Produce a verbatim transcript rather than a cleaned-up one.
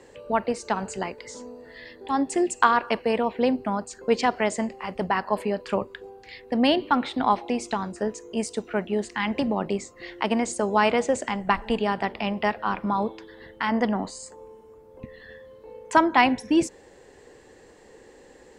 What is tonsillitis? Tonsils are a pair of lymph nodes which are present at the back of your throat. The main function of these tonsils is to produce antibodies against the viruses and bacteria that enter our mouth and the nose. Sometimes these